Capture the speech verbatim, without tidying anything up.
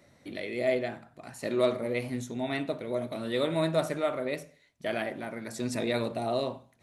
y la idea era hacerlo al revés en su momento, pero bueno, cuando llegó el momento de hacerlo al revés, ya la, la relación se había agotado